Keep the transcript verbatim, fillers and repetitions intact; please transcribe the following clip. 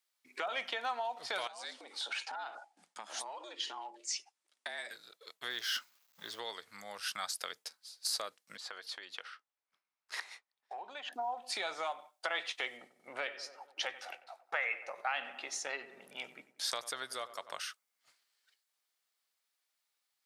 Da li je nama opcija za osmicu, šta? Pa. Odlična opcija. E, viš, izvoli, možeš nastaviti. Sad mi se već sviđaš. Odlična opcija za trećeg veznog, četvrtog, petog, aj nek je sedmi, nije bitno. Sad se već zakapaš.